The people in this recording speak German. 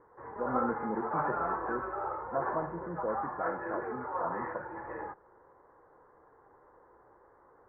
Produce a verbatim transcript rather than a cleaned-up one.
Wenn man mit dem Rücken zur Wand steht, macht man sich in solche Kleinigkeiten dann den Kopf.